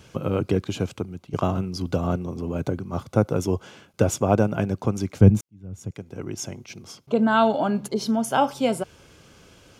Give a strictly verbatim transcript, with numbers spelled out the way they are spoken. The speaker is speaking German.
äh, Geldgeschäfte mit Iran, Sudan und so weiter gemacht hat. Also das war dann eine Konsequenz dieser Secondary Sanctions. Genau, und ich muss auch hier sagen,